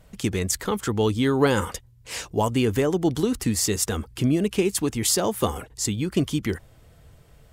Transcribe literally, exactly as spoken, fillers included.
Documents comfortable year-round, while the available Bluetooth system communicates with your cell phone so you can keep your